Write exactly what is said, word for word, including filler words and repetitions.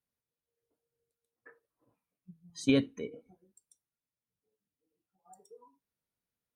siete